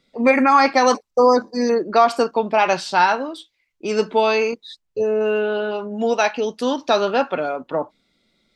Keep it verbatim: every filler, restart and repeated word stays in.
O meu irmão é aquela pessoa que gosta de comprar achados e depois, eh, muda aquilo tudo, estás a ver? Para, para o